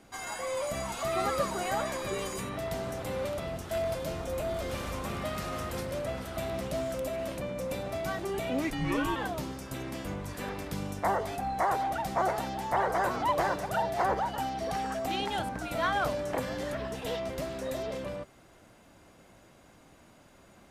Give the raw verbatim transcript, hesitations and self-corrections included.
Niños, cuidado.